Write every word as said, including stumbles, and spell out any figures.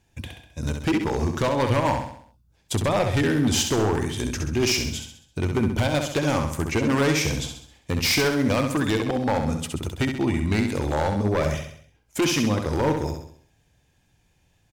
and the people who call it home. It's about hearing the stories and traditions that have been passed down for generations and sharing unforgettable moments with the people you meet along the way. Fishing like a local